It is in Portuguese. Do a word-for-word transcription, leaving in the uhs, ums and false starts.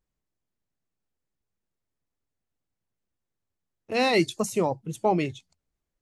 É, e tipo assim, ó, principalmente.